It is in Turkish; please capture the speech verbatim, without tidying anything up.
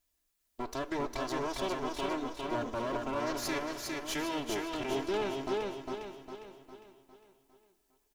Tabii o kazadan sonra motorun lambalar falan hepsi şey oldu, kırıldı.